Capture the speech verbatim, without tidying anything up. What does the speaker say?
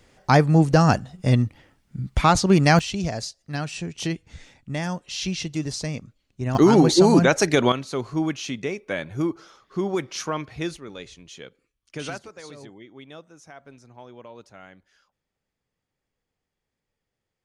I've moved on, and possibly now she has. Now she, she now she should do the same. You know, ooh, I'm with someone, ooh, that's a good one. So who would she date then? Who who would trump his relationship? Because that's what they always so, do. We we know this happens in Hollywood all the time.